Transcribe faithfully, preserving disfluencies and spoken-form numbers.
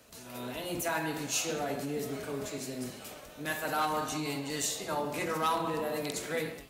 Uh, anytime you can share ideas with coaches and methodology and just, you know, get around it, I think it's great.